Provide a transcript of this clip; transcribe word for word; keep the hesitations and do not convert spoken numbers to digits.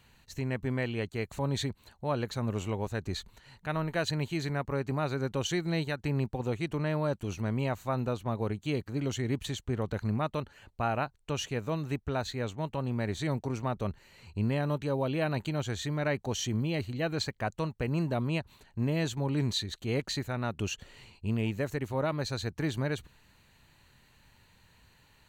Στην επιμέλεια και εκφώνηση ο Αλέξανδρος Λογοθέτης. Κανονικά συνεχίζει να προετοιμάζεται το Σίδνεϊ για την υποδοχή του νέου έτους με μια φαντασμαγορική εκδήλωση ρήψης πυροτεχνημάτων παρά το σχεδόν διπλασιασμό των ημερησίων κρούσματων. Η Νέα Νότια Ουαλία ανακοίνωσε σήμερα είκοσι μία χιλιάδες εκατόν πενήντα μία νέες μολύνσεις και έξι θανάτους. Είναι η δεύτερη φορά μέσα σε τρεις μέρες